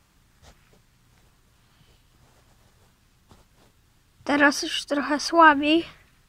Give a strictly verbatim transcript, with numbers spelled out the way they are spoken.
Teraz już trochę słabiej.